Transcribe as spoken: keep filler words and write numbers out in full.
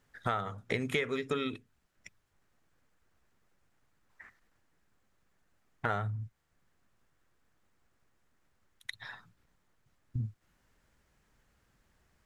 हाँ, इनके बिल्कुल। हाँ।